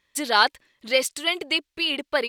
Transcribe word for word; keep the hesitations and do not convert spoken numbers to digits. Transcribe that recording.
ਅੱਜ ਰਾਤ ਰੈਸਟੋਰੈਂਟ ਦੇ ਭੀੜ ਭਰੇ